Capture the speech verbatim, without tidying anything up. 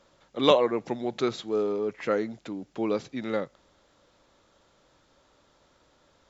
a lot of the promoters were trying to pull us in lah.